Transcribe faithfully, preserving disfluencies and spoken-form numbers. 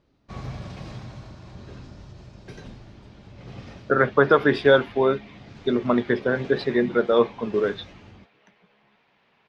La respuesta oficial fue que los manifestantes serían tratados con dureza.